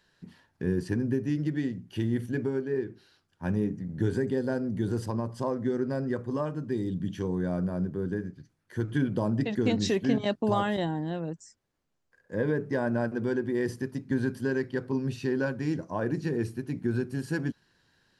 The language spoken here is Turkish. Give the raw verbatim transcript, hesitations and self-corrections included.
Ee, senin dediğin gibi keyifli böyle hani göze gelen, göze sanatsal görünen yapılar da değil birçoğu yani. Hani böyle kötü, dandik Çirkin çirkin görünüşlü yapılar tat. yani, evet. Evet yani hani böyle bir estetik gözetilerek yapılmış şeyler değil. Ayrıca estetik gözetilse bile